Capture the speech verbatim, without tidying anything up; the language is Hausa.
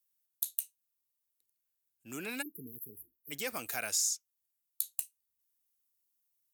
Nunannen tumatir a gefen karas.